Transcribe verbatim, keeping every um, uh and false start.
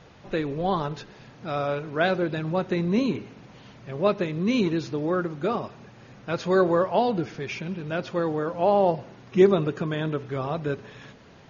they want uh, rather than what they need. And what they need is the Word of God. That's where we're all deficient, and that's where we're all given the command of God that